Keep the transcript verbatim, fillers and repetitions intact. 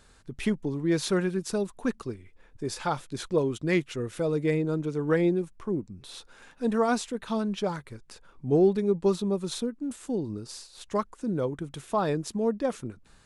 The pupil reasserted itself quickly. This half-disclosed nature fell again under the reign of prudence, and her astrakhan jacket, moulding a bosom of a certain fullness, struck the note of defiance more definite.